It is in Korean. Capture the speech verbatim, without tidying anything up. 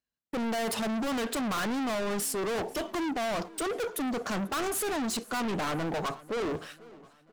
근데 전분을 좀 많이 넣을수록 조금 더 쫀득쫀득한 빵스러운 식감이 나는 것 같고